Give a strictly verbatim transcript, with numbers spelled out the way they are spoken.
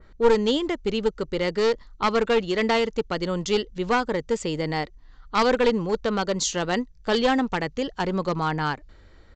ஒரு நீண்ட பிரிவுக்குப் பிறகு, அவர்கள் இரண்டாயிரத்து பதினொன்றில் விவாகரத்து செய்தனர். அவர்களின் மூத்த மகன் ஷ்ரவன் கல்யாணம் படத்தில் அறிமுகமானார்.